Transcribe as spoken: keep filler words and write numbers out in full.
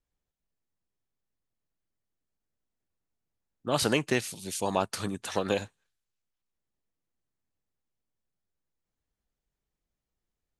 Nossa, nem teve formatura então, né?